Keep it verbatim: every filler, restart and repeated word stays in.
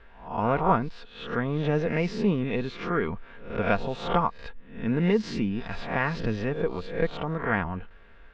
All at once, strange as it may seem, it is true, the vessel stopped in the mid-sea as fast as if it was fixed on the ground.